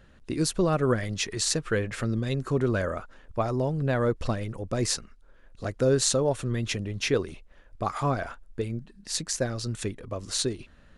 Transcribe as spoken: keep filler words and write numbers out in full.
The Uspallata Range is separated from the main Cordillera by a long narrow plain or basin, like those so often mentioned in Chile, but higher, being six thousand feet above the sea.